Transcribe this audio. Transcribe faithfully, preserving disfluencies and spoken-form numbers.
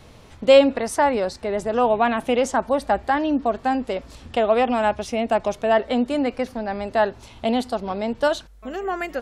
de empresarios que desde luego van a hacer esa apuesta tan importante que el gobierno de la presidenta Cospedal entiende que es fundamental en estos momentos. Unos momentos